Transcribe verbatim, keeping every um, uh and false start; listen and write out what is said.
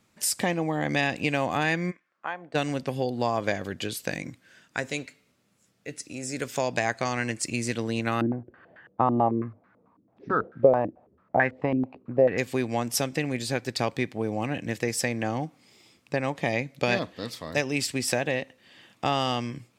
That's kind of where I'm at. You know, I'm I'm done with the whole law of averages thing. I think it's easy to fall back on and it's easy to lean on. Um, sure. But I think that if we want something, we just have to tell people we want it. And if they say no, then okay. But yeah, that's fine. At least we said it. Um,